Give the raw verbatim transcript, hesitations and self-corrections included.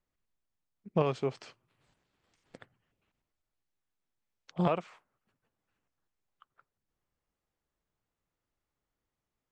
اه شفته. عارف.